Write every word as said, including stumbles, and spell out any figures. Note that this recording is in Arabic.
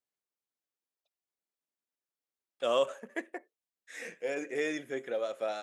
آه. هي دي هي دي الفكرة بقى. ف